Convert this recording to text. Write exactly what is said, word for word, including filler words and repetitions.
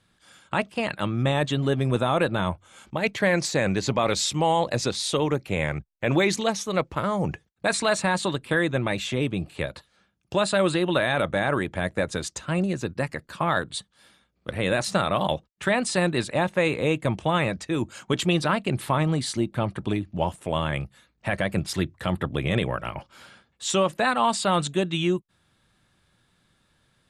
I can't imagine living without it now. My Transcend is about as small as a soda can and weighs less than a pound. That's less hassle to carry than my shaving kit. Plus, I was able to add a battery pack that's as tiny as a deck of cards. But hey, that's not all. Transcend is F A A compliant too, which means I can finally sleep comfortably while flying. Heck, I can sleep comfortably anywhere now. So if that all sounds good to you,